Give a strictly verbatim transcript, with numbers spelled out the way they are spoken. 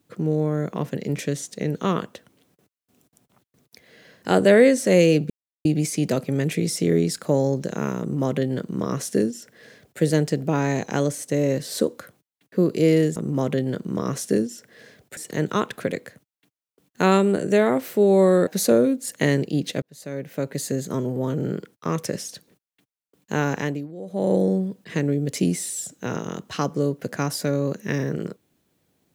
more of an interest in art. Uh, there is a B B C documentary series called uh, Modern Masters, presented by Alastair Sooke, who is Modern Masters, an art critic. Um, there are four episodes, and each episode focuses on one artist. Uh, Andy Warhol, Henri Matisse, uh, Pablo Picasso, and